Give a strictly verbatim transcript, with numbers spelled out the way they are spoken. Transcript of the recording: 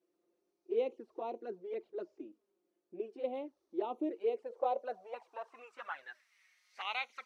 ए x square plus B x plus सी नीचे है, या फिर ए x square plus B x plus सी नीचे माइनस, सारा सब